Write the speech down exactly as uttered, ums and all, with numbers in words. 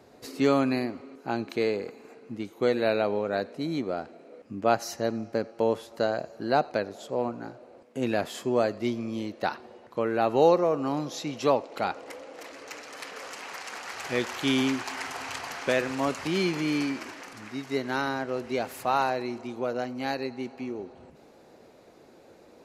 questione anche di quella lavorativa va sempre posta la persona e la sua dignità. Col lavoro non si gioca e chi per motivi di denaro, di affari, di guadagnare di più